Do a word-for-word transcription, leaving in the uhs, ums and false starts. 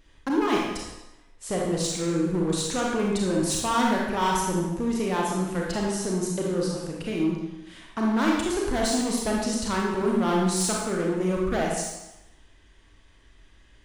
"I might," said Miss Drew, who was struggling to inspire her class with enthusiasm for Tennyson's Idylls of the King. "A knight was a person who spent his time going round succouring the oppressed."